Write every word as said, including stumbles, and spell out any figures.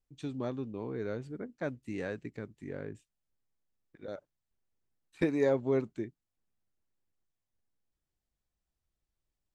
muchos malos, no, era, eso eran cantidades de cantidades. Era, sería fuerte.